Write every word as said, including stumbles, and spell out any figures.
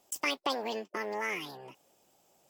Spy Penguin Online.